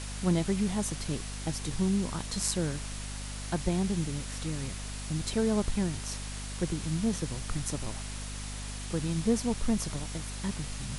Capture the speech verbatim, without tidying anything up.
Whenever you hesitate as to whom you ought to serve, abandon the exterior, the material appearance, for the invisible principle. For the invisible principle is everything